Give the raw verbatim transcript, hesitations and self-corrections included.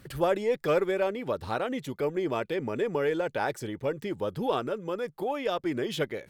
અઠવાડિયે કરવેરાની વધારાની ચૂકવણી માટે મને મળેલા ટેક્સ રિફંડથી વધુ આનંદ મને કોઈ આપી નહીં શકે.